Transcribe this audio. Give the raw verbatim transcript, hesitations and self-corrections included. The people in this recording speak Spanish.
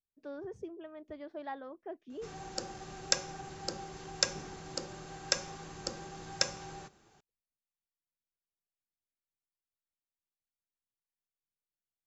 Entonces simplemente yo soy la loca aquí.